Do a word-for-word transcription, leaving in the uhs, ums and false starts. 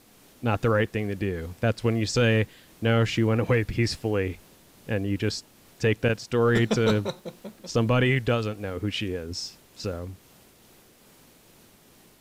not the right thing to do. That's when you say, no, she went away peacefully, and you just take that story to somebody who doesn't know who she is. So